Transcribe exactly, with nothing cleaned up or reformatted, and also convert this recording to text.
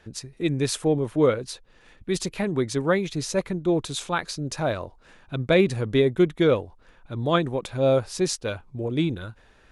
in this form of words, Mister Kenwigs arranged his second daughter's flaxen tail, and bade her be a good girl, and mind what her sister, Morlena,